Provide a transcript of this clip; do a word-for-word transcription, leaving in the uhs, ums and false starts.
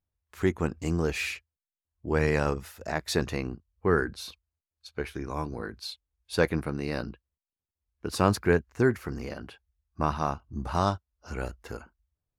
frequent English way of accenting words, especially long words, second from the end. But Sanskrit, third from the end. Mahabharata.